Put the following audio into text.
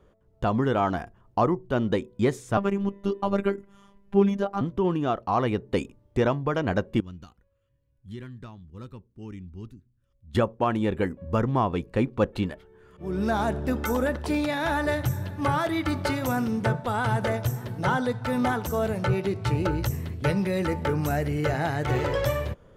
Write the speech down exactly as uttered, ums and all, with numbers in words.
தமிழரான அருட்தந்தை எஸ் சபரிமுத்து அவர்கள் புனித அந்தோணியார் ஆலயத்தை திறம்பட நடத்தி வந்தார். இரண்டாம் உலகப் போரின் போது ஜப்பானியர்கள் பர்மாவை கைப்பற்றினர். உள்நாட்டு புரட்சியால மாறிடுச்சு வந்த பாதை, நாளுக்கு நாள் குறைஞ்சிடுச்சு எங்களுக்கு மரியாதை.